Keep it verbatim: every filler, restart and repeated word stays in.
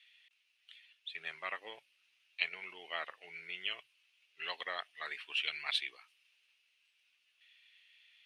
Sin embargo, en un lugar un niño logra la difusión masiva.